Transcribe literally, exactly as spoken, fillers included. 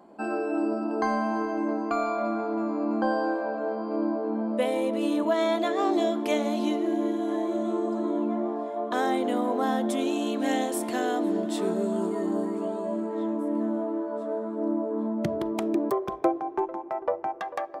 Baby, when I look at you, I know my dream has come true.